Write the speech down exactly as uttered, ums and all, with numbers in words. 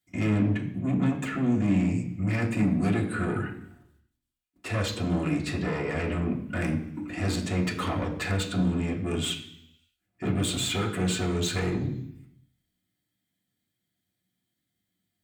And we went through the Matthew Whitaker testimony today. I don't, I hesitate to call it testimony. It was, it was a circus. It was a,